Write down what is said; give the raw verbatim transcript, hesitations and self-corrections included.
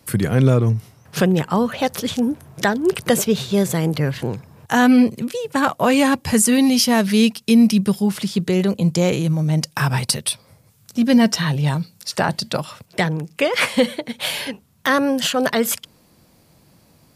für die Einladung. Von mir auch herzlichen Dank, dass wir hier sein dürfen. Ähm, wie war euer persönlicher Weg in die berufliche Bildung, in der ihr im Moment arbeitet? Liebe Natalia, starte doch. Danke. ähm, schon als